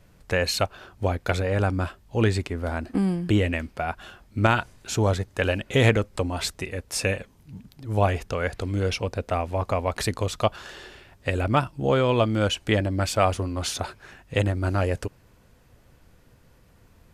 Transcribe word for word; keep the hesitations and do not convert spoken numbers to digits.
suhteessa, vaikka se elämä olisikin vähän mm. pienempää. Mä suosittelen ehdottomasti, että se vaihtoehto myös otetaan vakavaksi, koska elämä voi olla myös pienemmässä asunnossa enemmän ajetu.